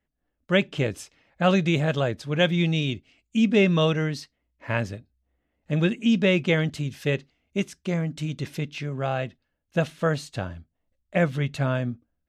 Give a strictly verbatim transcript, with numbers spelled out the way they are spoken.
Brake kits, L E D headlights, whatever you need, eBay Motors has it. And with eBay Guaranteed Fit, it's guaranteed to fit your ride the first time, every time,